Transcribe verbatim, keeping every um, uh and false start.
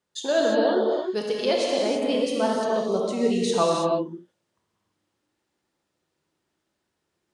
Sneontemoarn wurdt de earste reedriddersmaraton op natuerys holden.